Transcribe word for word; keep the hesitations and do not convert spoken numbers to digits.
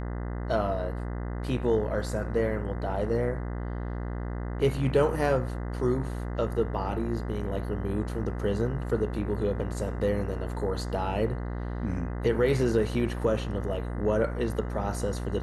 uh, people are sent there and will die there, if you don't have proof of the bodies being like removed from the prison for the people who have been sent there and then of course died, mm-hmm. it raises a huge question of like, what is the process for the